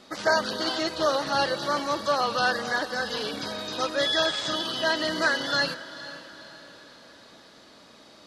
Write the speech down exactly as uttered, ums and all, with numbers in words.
وقتی که تو حرفمو باور نداری، تو به جز سوختن من مگه